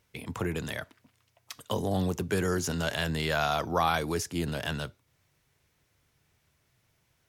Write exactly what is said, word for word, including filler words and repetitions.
and put it in there, along with the bitters and the and the uh, rye whiskey and the and the